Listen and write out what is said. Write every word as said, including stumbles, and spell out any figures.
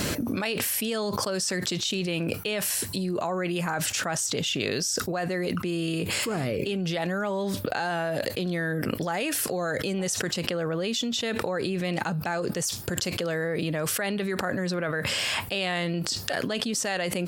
might feel closer to cheating if you already have trust issues, whether it be right. in general uh, in your life or in this particular relationship or even about this particular, you know, friend of your partner's or whatever. And uh, like you said, I think